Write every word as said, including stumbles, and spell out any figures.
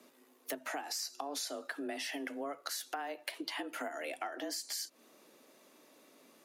The press also commissioned works by contemporary artists.